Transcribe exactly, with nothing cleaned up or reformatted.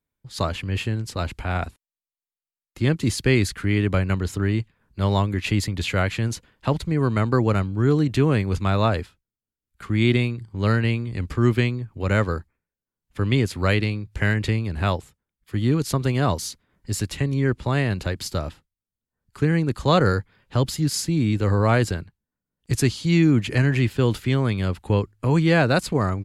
slash mission slash path. The empty space created by number three, no longer chasing distractions, helped me remember what I'm really doing with my life. Creating, learning, improving, whatever. For me, it's writing, parenting, and health. For you, it's something else. It's the ten-year plan type stuff. Clearing the clutter helps you see the horizon. It's a huge energy-filled feeling of, quote, oh yeah, that's where I'm